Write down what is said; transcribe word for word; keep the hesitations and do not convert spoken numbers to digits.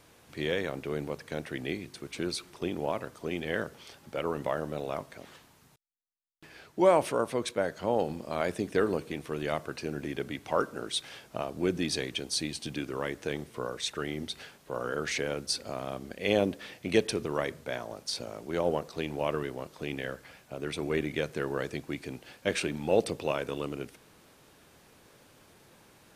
P A on doing what the country needs, which is clean water, clean air, a better environmental outcome. Well, for our folks back home, uh, I think they're looking for the opportunity to be partners uh, with these agencies to do the right thing for our streams, for our airsheds, um, and, and get to the right balance. Uh, we all want clean water, we want clean air. Uh, there's a way to get there where I think we can actually multiply the limited